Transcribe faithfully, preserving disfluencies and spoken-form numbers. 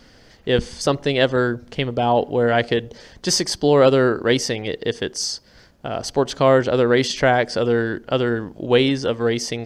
if something ever came about where I could just explore other racing, if it's uh, sports cars, other racetracks, other other ways of racing,